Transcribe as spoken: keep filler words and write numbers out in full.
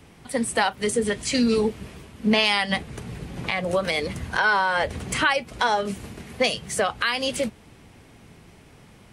And stuff. This is a two man and woman uh, type of thing. So I need to